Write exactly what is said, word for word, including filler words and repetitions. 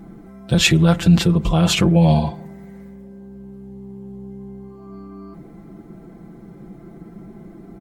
that she left into the plaster wall.